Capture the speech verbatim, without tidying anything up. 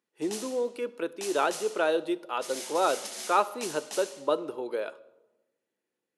हिंदुओं के प्रति राज्य प्रायोजित आतंकवाद काफी हद तक बंद हो गया।